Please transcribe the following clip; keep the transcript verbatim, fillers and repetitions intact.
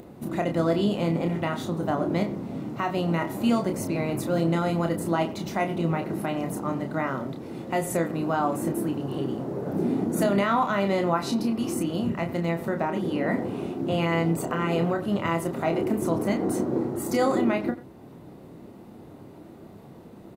credibility in international development, having that field experience, really knowing what it's like to try to do microfinance on the ground, has served me well since leaving Haiti. So now I'm in Washington, D C I've been there for about a year, and I am working as a private consultant, still in micro